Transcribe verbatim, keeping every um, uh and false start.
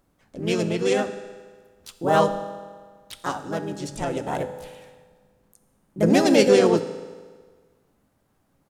Mille Miglia? Well, uh, let me just tell you about it. The Mille Miglia was